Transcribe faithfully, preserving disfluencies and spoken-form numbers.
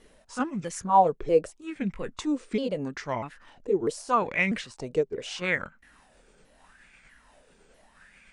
Some of the smaller pigs even put two feet in the trough. They were so anxious to get their share.